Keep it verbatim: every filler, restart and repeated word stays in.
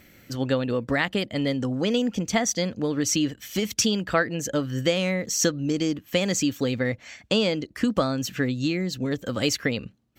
will go into a bracket, and then the winning contestant will receive fifteen cartons of their submitted fantasy flavor and coupons for a year's worth of ice cream.